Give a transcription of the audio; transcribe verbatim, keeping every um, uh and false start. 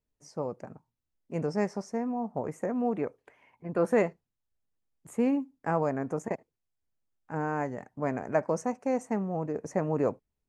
sótano. Y entonces eso se mojó y se murió. Entonces, sí, ah, bueno, entonces, ah, ya. Bueno, la cosa es que se murió, se murió.